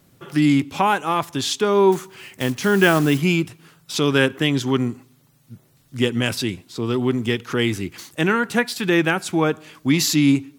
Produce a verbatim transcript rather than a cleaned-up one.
the pot off the stove and turn down the heat so that things wouldn't get messy, so that it wouldn't get crazy. And in our text today, that's what we see